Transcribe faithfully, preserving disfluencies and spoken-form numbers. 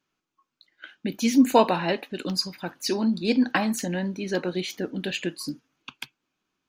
Mit diesem Vorbehalt wird unsere Fraktion jeden einzelnen dieser Berichte unterstützen.